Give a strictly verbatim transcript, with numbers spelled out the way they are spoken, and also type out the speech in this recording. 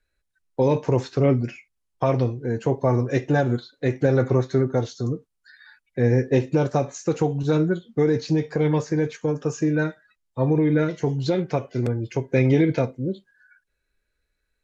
O da profiteroldür. Pardon, e, çok pardon, eklerdir. Eklerle profiterol karıştırdım. E, ekler tatlısı da çok güzeldir. Böyle içindeki kremasıyla, çikolatasıyla, hamuruyla çok güzel bir tatlıdır bence. Çok dengeli bir tatlıdır.